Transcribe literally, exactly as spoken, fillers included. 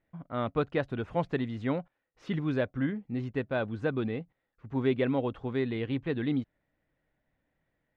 un podcast de France Télévisions. S'il vous a plu, n'hésitez pas à vous abonner. Vous pouvez également retrouver les replays de l'émission.